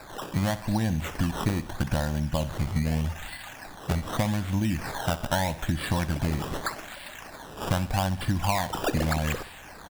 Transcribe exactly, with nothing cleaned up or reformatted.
The rough winds do shake the darling buds of May, and summer's leaf hath all too short a date. Sometime too hot, belike,